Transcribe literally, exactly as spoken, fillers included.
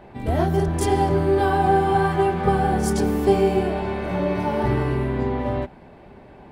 Never did know what it was to feel